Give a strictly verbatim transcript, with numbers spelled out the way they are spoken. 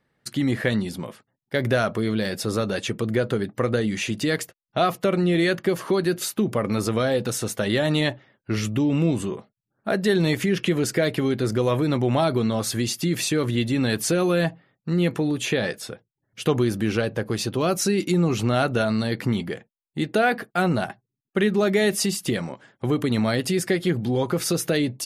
механизмов. Когда появляется задача подготовить продающий текст, автор нередко входит в ступор, называя это состояние «жду музу». Отдельные фишки выскакивают из головы на бумагу, но свести все в единое целое не получается. Чтобы избежать такой ситуации, и нужна данная книга. Итак, она предлагает систему. Вы понимаете, из каких блоков состоит